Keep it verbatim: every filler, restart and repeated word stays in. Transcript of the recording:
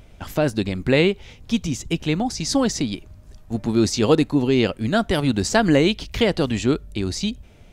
Phase de gameplay, Kittis et Clément s'y sont essayés. Vous pouvez aussi redécouvrir une interview de Sam Lake, créateur du jeu, et aussi